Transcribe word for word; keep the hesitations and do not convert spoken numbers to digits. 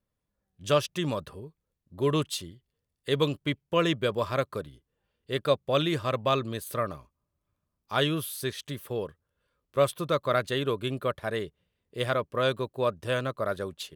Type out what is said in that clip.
ଯଷ୍ଟିମଧୁ, ଗୁଡୁଚି ଏବଂ ପିପ୍ପଳି ବ୍ୟବହାର କରି ଏକ ପଲିହର୍ବାଲ୍ ମିଶ୍ରଣ, 'ଆୟୁଷ୍ ସିକ୍ସଟି ଫୋର୍' ପ୍ରସ୍ତୁତ କରାଯାଇ ରୋଗୀଙ୍କଠାରେ ଏହାର ପ୍ରୟୋଗକୁ ଅଧ୍ୟୟନ କରାଯାଉଛି ।